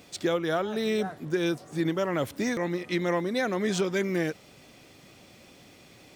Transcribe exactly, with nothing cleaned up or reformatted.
Και όλοι οι άλλοι την ημέρα αυτή. Η ημερομηνία νομίζω δεν είναι